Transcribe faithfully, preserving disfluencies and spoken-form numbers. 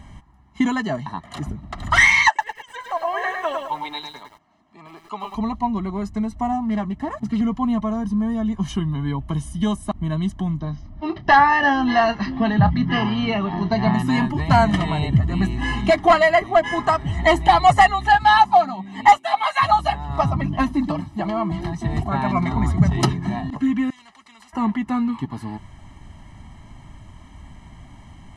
Giro la llave. Ajá. Listo. Pongo en el espejo. ¿Cómo, ¿Cómo lo pongo? Luego este no es para mirar mi cara. Es que yo lo ponía para ver si me veía lindo. Uy, me veo preciosa. Mira mis puntas. Puntaron las... ¿Cuál es la pitería, güey? Puta, ya me estoy emputando, marica. Ya me... ¿Qué cuál es la hijo de puta? ¡Estamos en un semáforo! ¡Estamos en un semáforo! Pásame el extintor. Ya me mamé. Para agarrarme con ese hijo de puta. Baby, ¿por qué nos estaban pitando? ¿Qué pasó?